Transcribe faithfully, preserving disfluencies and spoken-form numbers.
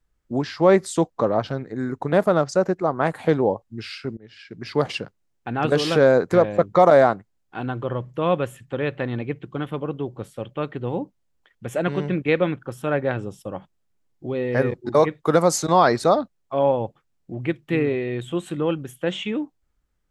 وشوية سكر عشان الكنافة نفسها تطلع معاك حلوة، مش مش مش وحشة. انا عاوز اقول تبقاش لك، تبقى آه، مسكرة يعني. انا جربتها بس الطريقه التانية. انا جبت الكنافه برضو وكسرتها كده اهو، بس انا كنت امم. جايبها متكسره جاهزه الصراحه. و... حلو، اللي هو وجبت الكنافة الصناعي صح؟ اه وجبت امم. صوص اللي هو البيستاشيو.